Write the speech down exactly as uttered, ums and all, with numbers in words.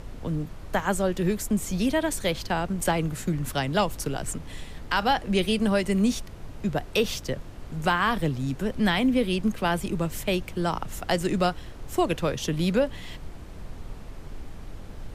Und da sollte höchstens jeder das Recht haben, seinen Gefühlen freien Lauf zu lassen. Aber wir reden heute nicht über echte, wahre Liebe. Nein, wir reden quasi über Fake Love, also über vorgetäuschte Liebe.